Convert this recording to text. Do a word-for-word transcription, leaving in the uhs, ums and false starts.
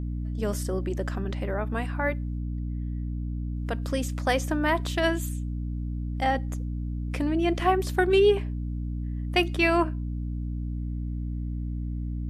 You'll still be the commentator of my heart. But please play some matches at convenient times for me. Thank you.